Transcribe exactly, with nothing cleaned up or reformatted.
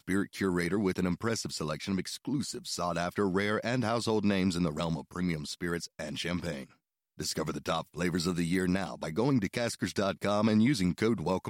Spirit curator with an impressive selection of exclusive, sought-after, rare, and household names in the realm of premium spirits and champagne. Discover the top flavors of the year now by going to caskers dot com and using code WELCOME